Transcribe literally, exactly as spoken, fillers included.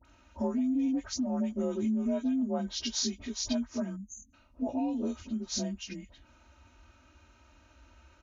Accordingly, next morning early, Noureddin went to seek his ten friends, who all lived in the same street.